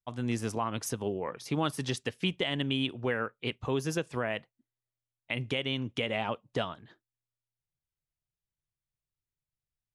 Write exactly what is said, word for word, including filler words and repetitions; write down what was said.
in these Islamic civil wars. He wants to just defeat the enemy where it poses a threat and get in, get out, done.